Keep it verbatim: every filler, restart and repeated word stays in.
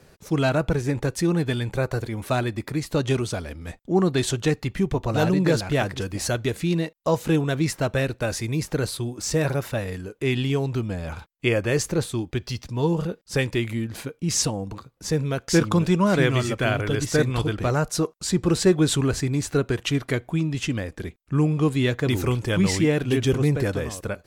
fu la rappresentazione dell'entrata trionfale di Cristo a Gerusalemme, uno dei soggetti più popolari. La lunga spiaggia di sabbia fine offre una vista aperta a sinistra su Saint-Raphaël e Lion-de-Mer e a destra su Petite-Maure, Saint-Egulf, Issambre, Saint-Maxime. Per continuare a visitare l'esterno del palazzo si prosegue sulla sinistra per circa quindici metri, lungo via Cavour. Di fronte a Qui noi, leggermente a destra,